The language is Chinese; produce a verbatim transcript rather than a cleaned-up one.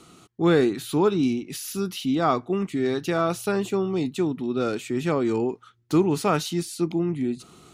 为索里斯提亚公爵家三兄妹就读的学校由德鲁萨西斯公爵